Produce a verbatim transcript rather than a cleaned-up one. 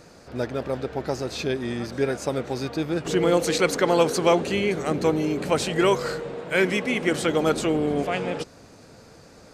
Tak naprawdę pokazać się i zbierać same pozytywy. Przyjmujący Ślepska Malów Suwałki, Antoni Kwasigroch, M V P pierwszego meczu. Fajne